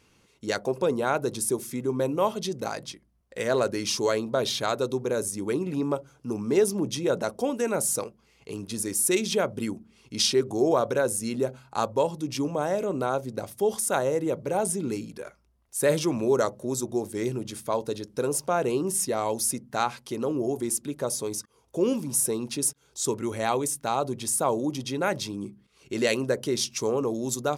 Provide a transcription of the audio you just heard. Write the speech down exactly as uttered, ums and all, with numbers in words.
e acompanhada de seu filho menor de idade. Ela deixou a Embaixada do Brasil em Lima no mesmo dia da condenação, em dezesseis de abril, e chegou a Brasília a bordo de uma aeronave da Força Aérea Brasileira. Sérgio Moro acusa o governo de falta de transparência ao citar que não houve explicações convincentes sobre o real estado de saúde de Nadine. Ele ainda questiona o uso da